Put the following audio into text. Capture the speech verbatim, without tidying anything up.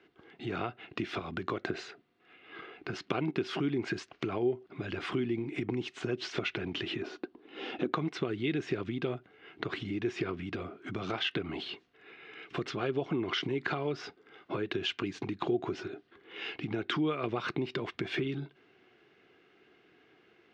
Ja, die Farbe Gottes. Das Band des Frühlings ist blau, weil der Frühling eben nicht selbstverständlich ist. Er kommt zwar jedes Jahr wieder, doch jedes Jahr wieder überrascht er mich. Vor zwei Wochen noch Schneechaos, heute sprießen die Krokusse. Die Natur erwacht nicht auf Befehl.